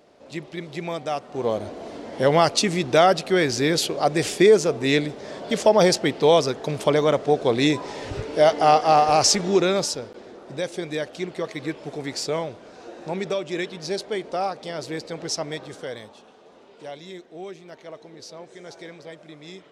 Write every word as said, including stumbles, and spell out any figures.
de, de mandato por hora. É uma atividade que eu exerço, a defesa dele, de forma respeitosa, como falei agora há pouco ali, a, a, a segurança de defender aquilo que eu acredito por convicção, não me dá o direito de desrespeitar quem às vezes tem um pensamento diferente. E ali, hoje, naquela comissão, o que nós queremos é imprimir